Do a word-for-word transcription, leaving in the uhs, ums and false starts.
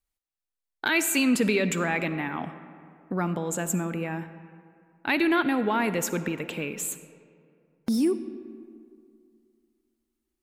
I seem to be a dragon now, rumbles Asmodia. I do not know why this would be the case. You...